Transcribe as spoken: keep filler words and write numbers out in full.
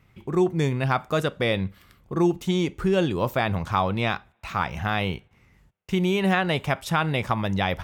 รูปหนึ่งนะครับก็จะเป็นรูปที่เพื่อนหรือว่าแฟนของเขาเนี่ยถ่ายให้ทีนี้นะฮะในแคปชั่นในคำบรรยายภ